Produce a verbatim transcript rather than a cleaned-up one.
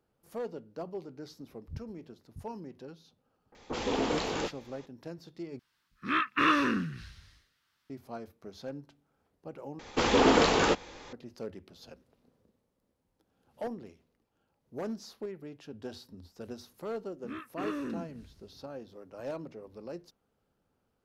Further double the distance from two meters to four meters, increase of light intensity five percent, but only thirty percent. Only once we reach a distance that is further than five times the size or diameter of the light,